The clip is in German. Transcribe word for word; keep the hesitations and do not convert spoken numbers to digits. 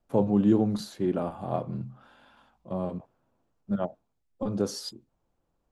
Formulierungsfehler haben. Ähm, ja. Und das